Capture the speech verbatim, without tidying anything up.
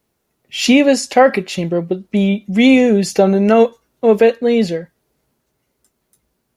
Shiva's target chamber would be reused on the Novette laser.